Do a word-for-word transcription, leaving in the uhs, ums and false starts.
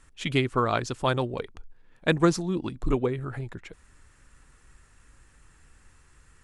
She gave her eyes a final wipe, and resolutely put away her handkerchief.